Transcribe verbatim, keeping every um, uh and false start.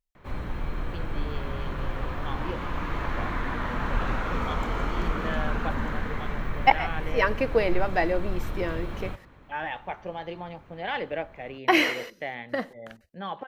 Quindi no, io il quattro matrimonio a funerale. Eh, sì, anche quelli, vabbè, li ho visti anche. Vabbè, a quattro matrimoni a un funerale, però è carino, divertente. No, poi